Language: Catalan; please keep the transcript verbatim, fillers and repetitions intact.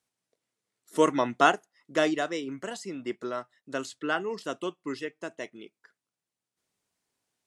Formen part gairebé imprescindible dels plànols de tot projecte tècnic.